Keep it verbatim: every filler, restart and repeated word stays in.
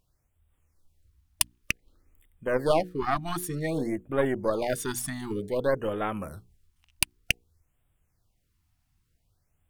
Ɖevia ƒo abo si nye ʋi kple yibɔ la sesɛ̃e wòge ɖe ɖɔ la me.